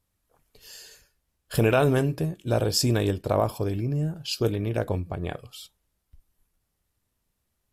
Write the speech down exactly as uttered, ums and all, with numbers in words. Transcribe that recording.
Generalmente, la resina y el trabajo de línea suelen ir acompañados.